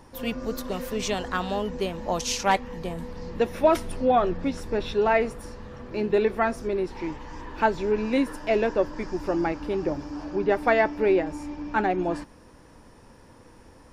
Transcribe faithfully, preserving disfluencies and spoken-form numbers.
We put confusion among them or strike them. The first one, which specialized in deliverance ministry, has released a lot of people from my kingdom with their fire prayers, and I must